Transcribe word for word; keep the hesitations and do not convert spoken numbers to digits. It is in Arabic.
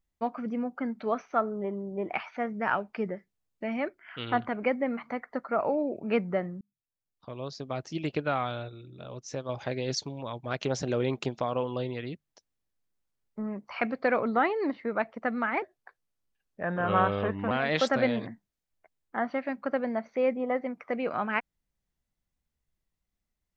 المواقف دي ممكن توصل لل... للإحساس ده أو كده، فاهم؟ امم. فأنت بجد محتاج تقرأه جدا. خلاص ابعتيلي كده على الواتساب او حاجه اسمه، او معاكي مثلا لو لينك ينفع اقراه اونلاين يا ريت. مم، تحب تقرأ أونلاين؟ مش بيبقى الكتاب معاك؟ يعني أنا أه شايفة إن مع قشطه الكتب يعني. الن... أنا شايفة إن الكتب النفسية دي لازم الكتاب يبقى معاك.